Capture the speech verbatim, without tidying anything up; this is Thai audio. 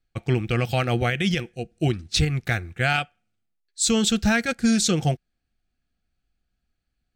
กลุ่มตัวละครเอาไว้ได้อย่างอบอุ่นเช่นกันครับส่วนสุดท้ายก็คือส่วนของ